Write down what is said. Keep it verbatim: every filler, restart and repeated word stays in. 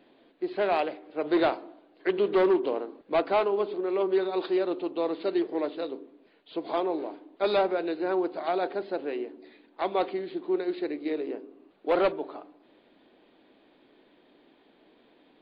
isaga leh rabbiga cidu doonu dooran ma kaanu wasqna lahum yaga al-khiyaratu doorashadii xulashadu subhanallah allah ba nazahan wa ta'ala ka sareeya amma kii yushkuna u sharigeelayaan wa rabbuka